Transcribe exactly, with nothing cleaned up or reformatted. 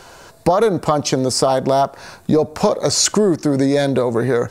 button punch in the side lap, you'll put a screw through the end over here.